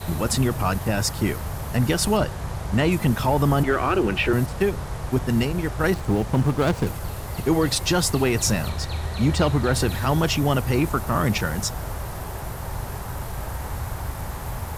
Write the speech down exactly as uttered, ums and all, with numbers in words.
what's in your podcast queue. And guess what? Now you can call them on your auto insurance too with the Name Your Price tool from Progressive. It works just the way it sounds. You tell Progressive how much you want to pay for car insurance,